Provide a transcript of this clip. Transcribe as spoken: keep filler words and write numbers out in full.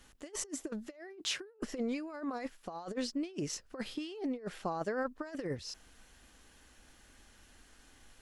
This is the very truth, and you are my father's niece, for he and your father are brothers.